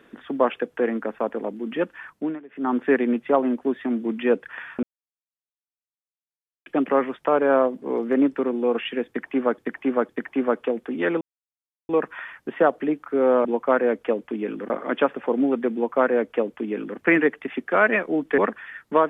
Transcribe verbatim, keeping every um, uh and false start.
sub așteptări încasate la buget, unele finanțări inițial incluse în buget pentru ajustarea veniturilor și respectiv, respectiv, respectiv cheltuielilor, se aplică blocarea cheltuielilor, această formulă de blocare a cheltuielilor. Prin rectificare, ulterior, va